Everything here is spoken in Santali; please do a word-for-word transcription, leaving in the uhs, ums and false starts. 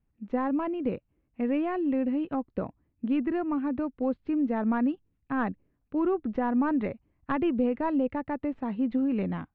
ᱡᱟᱨᱢᱟᱱᱤ ᱨᱮ ᱨᱮᱭᱟᱲ ᱞᱟᱹᱲᱦᱟᱹᱭ ᱚᱠᱛᱚ ᱜᱤᱫᱽᱨᱟᱹ ᱢᱟᱦᱟ ᱫᱚ ᱯᱚᱪᱷᱤᱢ ᱡᱟᱨᱢᱟᱱᱤ ᱟᱨ ᱯᱩᱨᱩᱵ ᱡᱟᱨᱢᱟᱱ ᱨᱮ ᱟᱹᱰᱤ ᱵᱷᱮᱜᱟᱨ ᱞᱮᱠᱟ ᱠᱟᱛᱮ ᱥᱟᱹᱦᱤᱡᱩᱦᱤ ᱞᱮᱱᱟ ᱾